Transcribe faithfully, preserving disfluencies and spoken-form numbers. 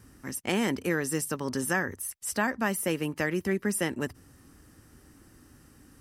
and irresistible desserts. Start by saving thirty-three percent with